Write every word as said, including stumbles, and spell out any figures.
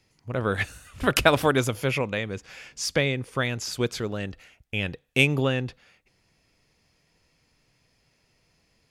whatever, whatever California's official name is, Spain, France, Switzerland, and England.